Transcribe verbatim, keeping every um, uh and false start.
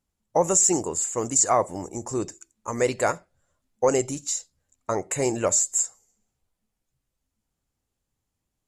Other singles from this album include "America", "On a Ditch", and "Keine Lust".